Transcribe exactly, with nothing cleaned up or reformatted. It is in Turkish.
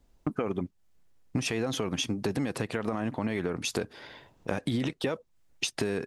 Sordum. Bunu şeyden sordum. Şimdi dedim ya, tekrardan aynı konuya geliyorum işte. Ya iyilik yap, işte